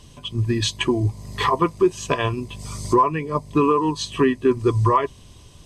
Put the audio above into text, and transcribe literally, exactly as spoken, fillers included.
These two, covered with sand, running up the little street in the bright